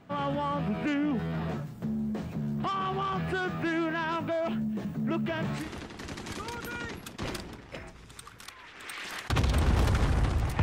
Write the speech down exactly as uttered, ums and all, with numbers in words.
I want to do, I want to do now, girl. Look at you.